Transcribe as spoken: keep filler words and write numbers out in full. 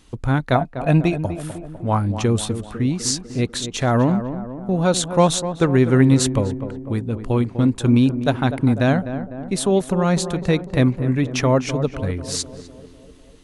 to pack up and be off, while Joseph Preece, ex-Charon, who has crossed the river in his boat with appointment to meet the hackney there, is authorized to take temporary charge of the place.